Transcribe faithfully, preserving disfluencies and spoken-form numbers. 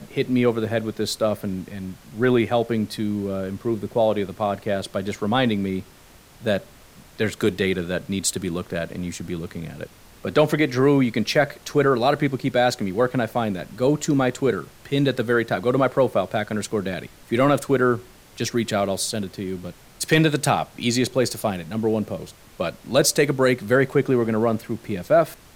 hitting me over the head with this stuff and, and really helping to uh, improve the quality of the podcast by just reminding me that there's good data that needs to be looked at and you should be looking at it. But don't forget, Drew, you can check Twitter. A lot of people keep asking me, where can I find that? Go to my Twitter, pinned at the very top. Go to my profile, Pack underscore Daddy. If you don't have Twitter, just reach out. I'll send it to you. But it's pinned at the top. Easiest place to find it. Number one post. But let's take a break. Very quickly, we're going to run through P F F.